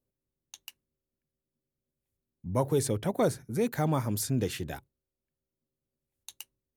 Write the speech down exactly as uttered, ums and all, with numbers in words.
Bakwai sau takwas zai kama hamsin da shida.